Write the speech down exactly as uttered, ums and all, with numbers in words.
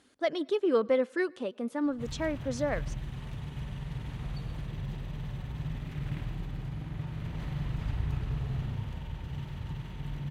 Let me give you a bit of fruitcake and some of the cherry preserves.